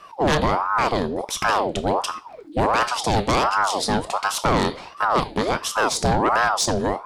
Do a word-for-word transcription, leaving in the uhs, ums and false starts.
Nana, Adam, explained Winter. Your Majesty abandons yourself to despair. Oh, perhaps there's still remains of her.